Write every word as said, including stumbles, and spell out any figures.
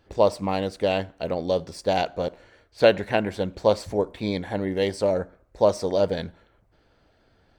plus minus guy. I don't love the stat, but Cedric Henderson plus fourteen, Henry Vassar plus eleven.